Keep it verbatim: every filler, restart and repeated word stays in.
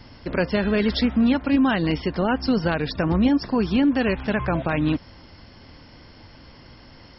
Працягвае лічыць непрымальнай сітуацыю з арыштам у Менску гендырэктара кампаніі.